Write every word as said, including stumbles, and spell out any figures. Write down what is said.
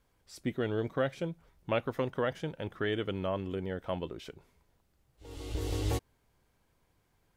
speaker and room correction, microphone correction, and creative and non-linear convolution.